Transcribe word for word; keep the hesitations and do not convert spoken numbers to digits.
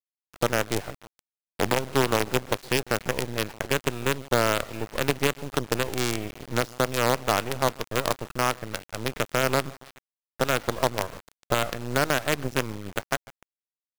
طالع بيها. وبرضه لو جيت بصيت هتلاقي ان الحاجات اللي انت اللي اتقالت ديت ممكن تلاقي ناس تانية رد عليها بطريقة تقنعك ان امريكا فعلا طلعت القمر. فان انا اجزم